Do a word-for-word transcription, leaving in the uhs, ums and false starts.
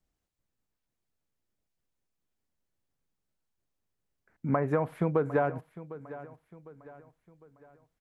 Mas é um filme baseado.